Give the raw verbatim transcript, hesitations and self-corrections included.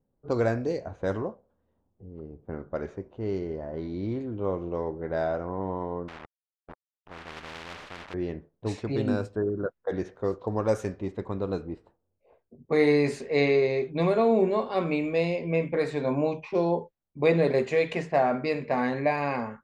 grande hacerlo, eh, pero me parece que ahí lo lograron bastante bien. ¿Tú qué Sí, opinas de las pelis? Co- ¿Cómo las sentiste cuando las viste? pues eh, número uno, a mí me, me impresionó mucho, bueno, el hecho de que estaba ambientada en la,